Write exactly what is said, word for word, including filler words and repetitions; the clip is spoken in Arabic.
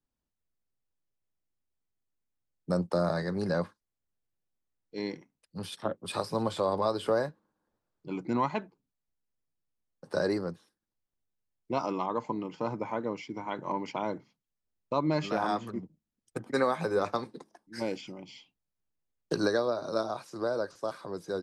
ده انت جميل قوي. ايه؟ مش ح... مش حاسس ان هم شبه بعض شويه؟ الاتنين واحد؟ تقريبا. لا، اللي اعرفه ان الفهد حاجة والشيتا حاجة، اه مش عارف. طب ماشي لا يا يا عم عم، شيتا. اتنين واحد يا عم. ماشي ماشي. الإجابة لا أحسبها لك صح، بس يعني